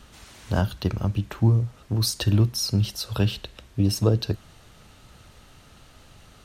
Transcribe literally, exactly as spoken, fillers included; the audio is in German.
Nach dem Abitur wusste Lutz nicht so recht, wie es weitergeht.